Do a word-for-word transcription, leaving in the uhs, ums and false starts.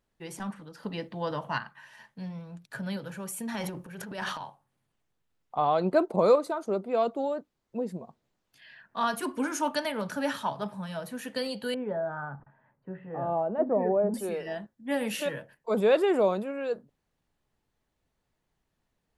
对相处的特别多的话，嗯，可能有的时候心态就不是特别好。啊，你跟朋友相处的比较多，为什么？啊，就不是说跟那种特别好的朋友，就是跟一堆人啊，就是啊，那种我也都是同是，学认对，识。我觉得这种就是